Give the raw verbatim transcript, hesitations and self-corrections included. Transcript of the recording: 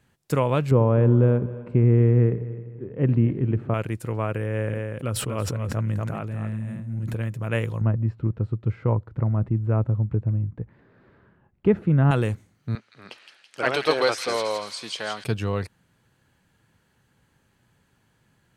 trova Joel che è lì e le fa ritrovare la sua, la sua sanità mentale, mentale momentaneamente, ma lei ormai è distrutta sotto shock, traumatizzata completamente. Che finale! Mm-hmm. E tutto questo sì, c'è anche Joel